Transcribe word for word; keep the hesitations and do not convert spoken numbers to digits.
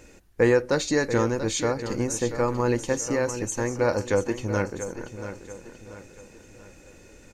به یادداشت از جانب شاه که این سکه مال کسی است که سنگ را از جاده کنار بزند.